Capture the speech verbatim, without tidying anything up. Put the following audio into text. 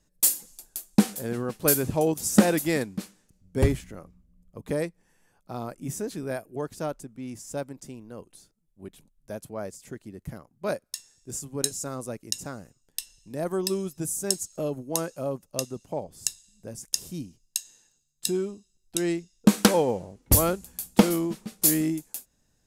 And then we're going to play the whole set again, bass drum, okay? Uh, essentially, that works out to be seventeen notes, which that's why it's tricky to count. But this is what it sounds like in time. Never lose the sense of one of, of the pulse. That's key. Two, three, four. One, two, three,